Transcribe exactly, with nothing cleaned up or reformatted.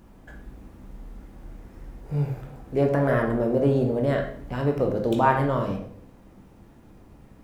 เรียกตั้งนานทำไมไม่ได้ยินวะเนี่ยอยากให้ไปเปิดประตูบ้านให้หน่อย